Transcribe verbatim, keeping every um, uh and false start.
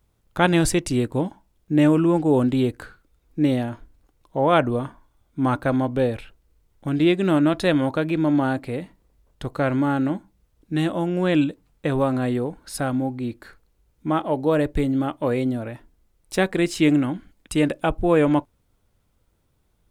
Kane osetieko, ne oluongo Ondiek niya, "Owadwa, maka maber." Ondiegno notemo ka gima make, to kar mano, ne ong'wel e wang'a yo sa mogik, ma ogore piny ma ohinyore. Chakre chieng'no, tiend apuoyo ma